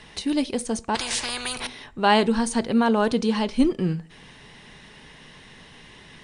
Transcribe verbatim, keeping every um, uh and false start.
Natürlich ist das Bodyshaming, weil du hast halt immer Leute, die halt hinten